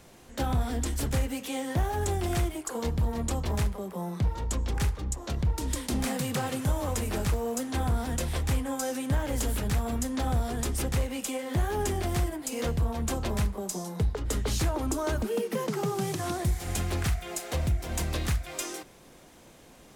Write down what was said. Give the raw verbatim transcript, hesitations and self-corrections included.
So baby, get loud and let it go, boom, boom, boom, boom, boom. And everybody know what we got going on. They know every night is a phenomenon. So baby, get loud and let them hear the boom, boom, boom, boom, boom. Show them what we got going on.